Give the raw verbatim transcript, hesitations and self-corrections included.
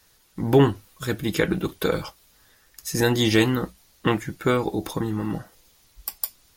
Bon, répliqua le docteur, ces indigènes ont eu peur au premier moment.